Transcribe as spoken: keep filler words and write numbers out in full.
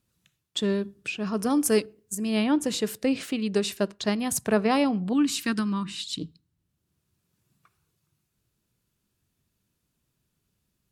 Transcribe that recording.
Czy przechodzące, zmieniające się w tej chwili doświadczenia sprawiają ból świadomości?